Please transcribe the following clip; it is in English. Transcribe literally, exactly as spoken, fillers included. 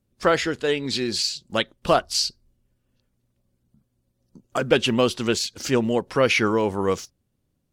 pressure things is like putts. I bet you most of us feel more pressure over a